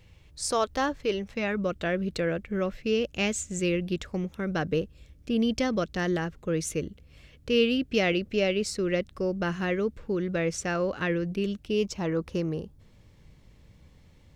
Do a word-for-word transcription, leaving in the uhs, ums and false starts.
ছটা ফিল্মফেয়াৰ বঁটাৰ ভিতৰত ৰফীয়ে এছ জেৰ গীতসমূহৰ বাবে তিনিটা বঁটা লাভ কৰিছিল, তেৰী প্যাৰী প্যাৰী ছুৰত কো বাহাৰো ফুল বৰছাও আৰু দিল কে ঝাৰোখে মে।